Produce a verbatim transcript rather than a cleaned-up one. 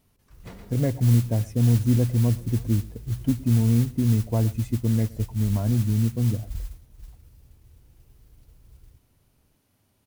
Per me comunità sia Mozilla che MozThread e tutti i momenti nei quali ci si connette come umani gli uni con gli altri.